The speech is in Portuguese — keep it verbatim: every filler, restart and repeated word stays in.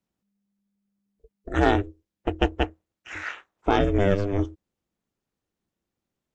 É, faz mesmo.